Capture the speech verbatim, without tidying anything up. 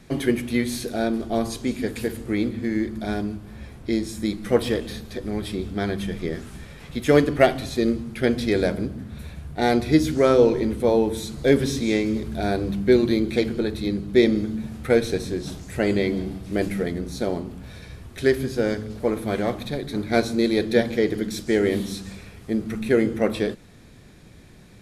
I want to introduce um, our speaker, Cliff Green, who um, is the Project Technology Manager here. He joined the practice in twenty eleven, and his role involves overseeing and building capability in B I M processes, training, mentoring, and so on. Cliff is a qualified architect and has nearly a decade of experience in procuring projects